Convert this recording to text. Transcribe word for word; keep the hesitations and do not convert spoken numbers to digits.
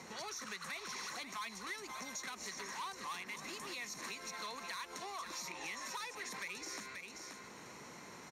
awesome adventures and find really cool stuff to do online at P B S Kids Go dot org. See you in cyberspace. Space.